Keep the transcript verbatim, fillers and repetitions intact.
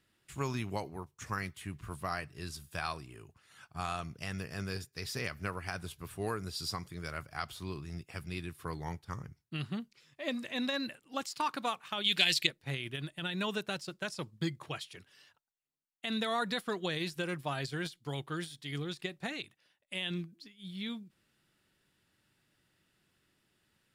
really what we're trying to provide is value. Um, and the, and the, they say, I've never had this before, and this is something that I've absolutely have needed for a long time. Mm-hmm. And and then let's talk about how you guys get paid. And and I know that that's a, that's a big question. And there are different ways that advisors, brokers, dealers get paid. And you